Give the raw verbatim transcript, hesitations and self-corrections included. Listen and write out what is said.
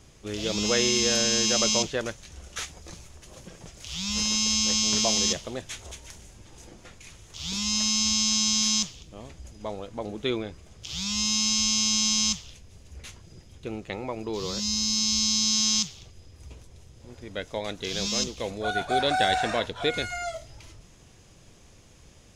Bây giờ mình quay cho bà con xem đây. Đây, bông này đẹp lắm nha. Đó, bông bông hủ tiêu nha. Chân cẳng bông đua rồi đấy. Thì bà con anh chị nào có nhu cầu mua thì cứ đến trại Sembo trực tiếp nha.